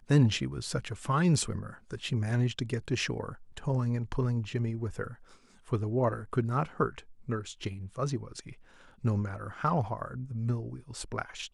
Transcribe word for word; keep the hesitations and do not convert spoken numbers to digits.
Then she was such a fine swimmer that she managed to get to shore, towing and pulling Jimmy with her, for the water could not hurt Nurse Jane Fuzzy Wuzzy, no matter how hard the mill wheel splashed.